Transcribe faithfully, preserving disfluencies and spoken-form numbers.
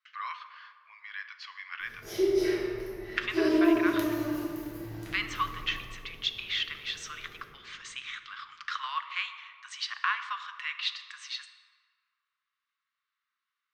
Sprache und wir reden so, wie wir reden. Ich finde das völlig recht. Wenn es halt ein Schweizerdeutsch ist, dann ist es so richtig offensichtlich und klar, hey, das ist ein einfacher Text, das ist ein